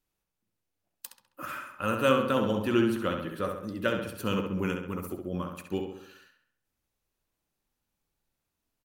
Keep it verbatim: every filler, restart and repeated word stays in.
And I don't, don't want to lose grandeur, because you don't just turn up and win a, win a football match. But